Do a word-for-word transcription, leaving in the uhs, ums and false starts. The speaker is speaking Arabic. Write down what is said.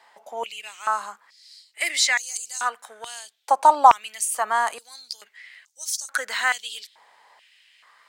قولي رعاها. ارجع يا إله القوات، تطلع من السماء وانظر وافتقد هذه